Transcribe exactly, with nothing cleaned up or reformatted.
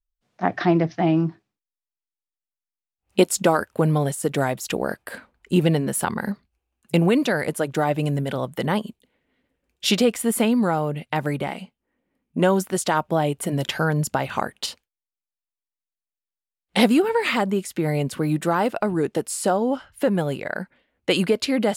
that kind of thing. It's dark when Melissa drives to work, even in the summer. In winter, it's like driving in the middle of the night. She takes the same road every day, knows the stoplights and the turns by heart. Have you ever had the experience where you drive a route that's so familiar that you get to your destination